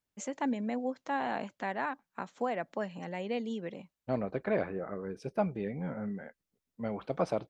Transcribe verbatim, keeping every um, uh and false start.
veces también me gusta estar a- afuera, pues, al aire libre. No, no te creas, yo a veces también eh, me, me gusta pasar